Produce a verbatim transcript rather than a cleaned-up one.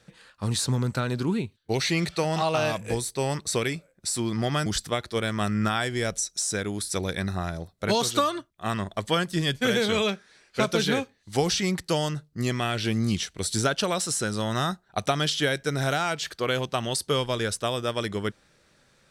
a oni sú momentálne druhý. Washington ale... a Boston, sorry, sú moment mužstva, ktoré má najviac seru z celej en há el. Pretože, Boston? Áno, a poviem ti hneď prečo. Pretože Washington nemá že nič. Proste začala sa sezóna a tam ešte aj ten hráč, ktorého tam ospevovali a stále dávali go